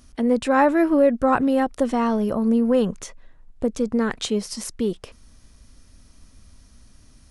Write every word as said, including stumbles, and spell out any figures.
and the driver who had brought me up the valley only winked, but did not choose to speak.